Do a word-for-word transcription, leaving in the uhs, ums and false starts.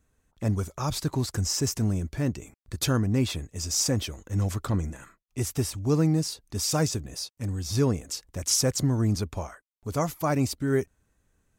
And with obstacles consistently impending, determination is essential in overcoming them. It's this willingness, decisiveness, and resilience that sets Marines apart. With our fighting spirit,